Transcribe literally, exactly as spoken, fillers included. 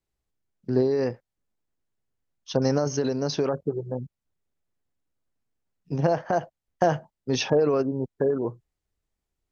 ليه؟ عشان ينزل الناس ويركب الناس. مش حلوة دي، مش حلوة.